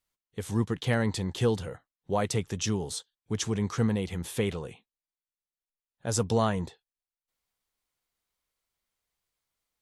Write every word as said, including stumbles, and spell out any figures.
If Rupert Carrington killed her, why take the jewels, which would incriminate him fatally? As a blind,